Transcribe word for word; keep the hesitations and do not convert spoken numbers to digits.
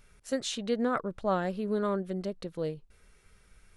Since she did not reply, he went on vindictively.